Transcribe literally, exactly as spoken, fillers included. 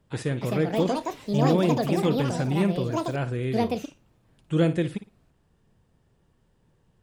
que sean correctos y no entiendo el pensamiento detrás de ellos. Durante el fin